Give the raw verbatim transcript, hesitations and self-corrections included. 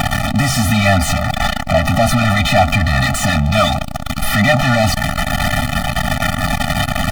This is the answer. Right? But that's what every chapter did. It said, no, forget the rest.